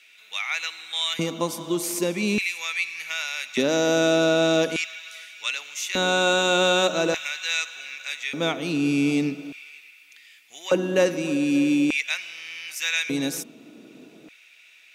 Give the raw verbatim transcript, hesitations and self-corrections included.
وعلى الله قصد السبيل ومنها جائر ولو شاء لهداكم أجمعين هو الذي أنزل من السماء